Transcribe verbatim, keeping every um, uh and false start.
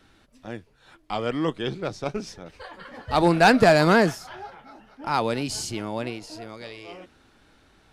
Ay, a ver lo que es la salsa. Abundante, además. Ah, buenísimo, buenísimo, qué lindo.